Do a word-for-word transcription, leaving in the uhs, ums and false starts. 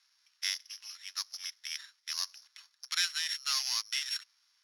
é induzido a cometer pelo adulto. O presidente da O A B